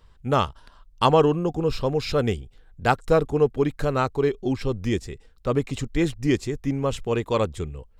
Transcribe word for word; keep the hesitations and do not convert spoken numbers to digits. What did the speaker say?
না, আমার অন্য কোনো সমস্যা নেই। ডাক্তার কোনো পরীক্ষা না করে ঔষধ দিয়েছে। তবে কিছু টেস্ট দিয়েছে তিন মাস পরে করার জন্য